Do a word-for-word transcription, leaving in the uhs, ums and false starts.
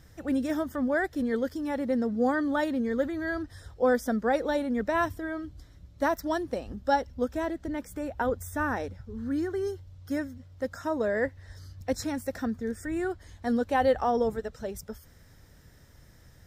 When you get home from work and you're looking at it in the warm light in your living room or some bright light in your bathroom, that's one thing. But look at it the next day outside. Really give the color a chance to come through for you and look at it all over the place before.